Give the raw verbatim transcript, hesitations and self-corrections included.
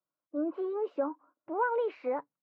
迎击英雄，不忘历史。